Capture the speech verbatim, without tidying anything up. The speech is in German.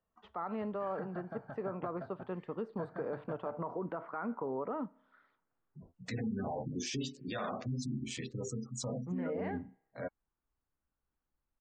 Spanien da in den siebzigern, glaube ich, so für den Tourismus geöffnet hat, noch unter Franco, oder? Genau, Geschichte, ja, Geschichte, das ist interessant. Nee.